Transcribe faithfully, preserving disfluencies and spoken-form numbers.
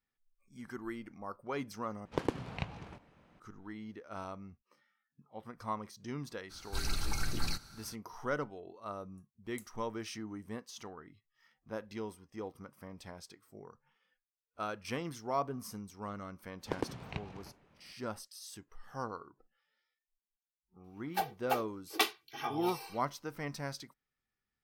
You could read Mark Waid's run on it. You could read um, Ultimate Comics Doomsday story, which is this incredible um, big twelve-issue event story that deals with the Ultimate Fantastic Four. Uh, James Robinson's run on Fantastic Four was just superb. Read those or watch the Fantastic